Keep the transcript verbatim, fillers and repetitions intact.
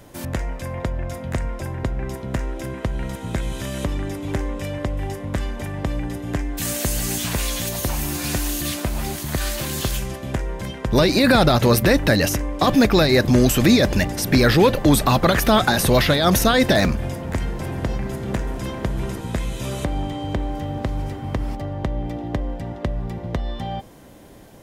Lai iegādātos detaļas, apmeklējiet mūsu vietni, spiežot uz aprakstā esošajām saitēm.